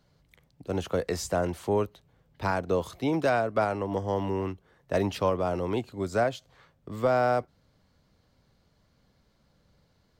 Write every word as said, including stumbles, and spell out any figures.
دانشگاه استنفورد پرداختیم در برنامه هامون، در این چهار برنامه‌ای که گذشت. و